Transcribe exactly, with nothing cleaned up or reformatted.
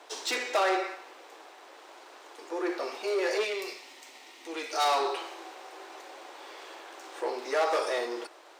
chip type. Put it on here in, put it out from the other end.